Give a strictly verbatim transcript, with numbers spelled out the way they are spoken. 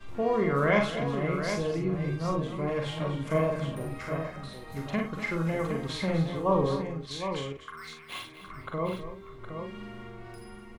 Poirier estimates that even in those vast unfathomable tracts, the temperature never descends lower than six. Because, because